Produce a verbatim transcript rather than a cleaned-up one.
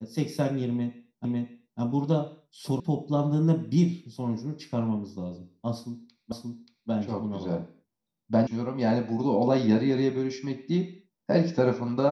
seksen yirmi yirmi. Yani burada soru toplandığında bir sonucunu çıkarmamız lazım. Asıl asıl bence çok buna güzel. Var. Ben düşünüyorum yani burada olay yarı yarıya bölüşmek değil. Her iki tarafında